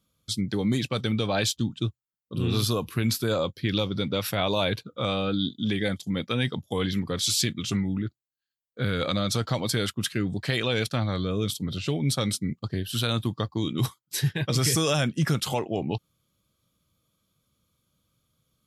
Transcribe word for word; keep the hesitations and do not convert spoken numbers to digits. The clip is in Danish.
sådan, det var mest bare dem, der var i studiet. Og du mm. så sidder Prince der og piller ved den der Fairlight og lægger instrumenterne, ikke? Og prøver ligesom at gøre det så simpelt som muligt. Øh, og når han så kommer til at skulle skrive vokaler efter, han har lavet instrumentationen, så er han sådan, okay, Susanne, du kan godt gå ud nu. Okay. Og så sidder han i kontrolrummet.